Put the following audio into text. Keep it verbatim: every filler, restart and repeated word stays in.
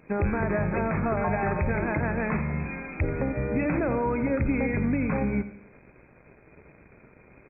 No matter how hard I try, you know you give me